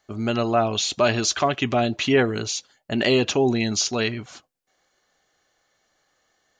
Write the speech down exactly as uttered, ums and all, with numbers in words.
of Menelaus by his concubine Pieris, an Aetolian slave.